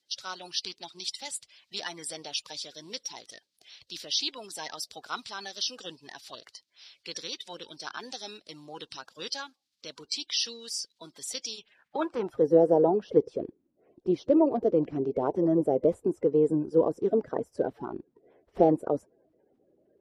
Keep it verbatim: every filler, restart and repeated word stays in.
Ausstrahlung steht noch nicht fest, wie eine Sendersprecherin mitteilte. Die Verschiebung sei aus programmplanerischen Gründen erfolgt. Gedreht wurde unter anderem im Modepark Röther, der Boutique Shoes und The City und dem Friseursalon Schlittchen. Die Stimmung unter den Kandidatinnen sei bestens gewesen, so aus ihrem Kreis zu erfahren. Fans aus